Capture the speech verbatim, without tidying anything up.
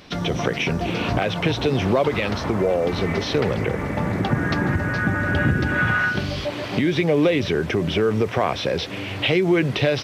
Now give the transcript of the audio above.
to friction as pistons rub against the walls of the cylinder. Using a laser to observe the process, Haywood tests